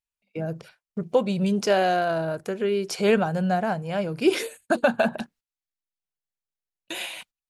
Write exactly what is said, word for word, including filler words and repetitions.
야 불법 이민자들이 제일 많은 나라 아니야 여기?